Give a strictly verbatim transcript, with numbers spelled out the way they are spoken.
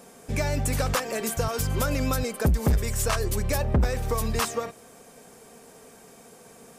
Gang take up and Eddie Styles. Money, money, cut you a big side. We got paid from this rap.